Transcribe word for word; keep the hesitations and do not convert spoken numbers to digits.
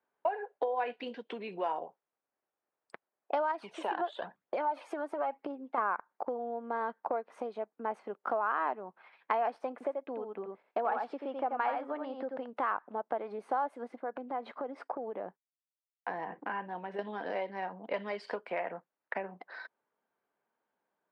Ou aí pinto tudo igual? Eu acho, que que você acha? eu acho que se você vai pintar com uma cor que seja mais pro claro, aí eu acho que tem que ser tudo. tudo. Eu, eu acho, acho que fica, fica mais bonito, bonito pintar uma parede só se você for pintar de cor escura. É. Ah, não, mas eu não, é, não, é, não é isso que eu quero. Quero